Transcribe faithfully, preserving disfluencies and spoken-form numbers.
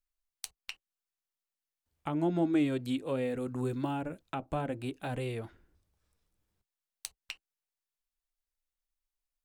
Ang'o momiyo ji ohero dwe mar apar gi ariyo